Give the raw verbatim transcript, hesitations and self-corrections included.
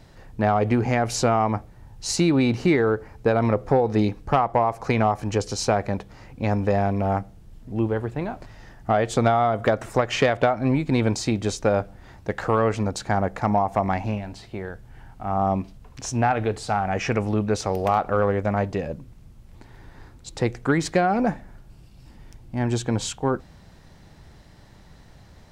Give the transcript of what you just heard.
Now I do have some seaweed here that I'm going to pull the prop off, clean off in just a second, and then uh, lube everything up. All right, so now I've got the flex shaft out, and you can even see just the, the corrosion that's kind of come off on my hands here. Um, it's not a good sign. I should have lubed this a lot earlier than I did. Let's take the grease gun, and I'm just going to squirt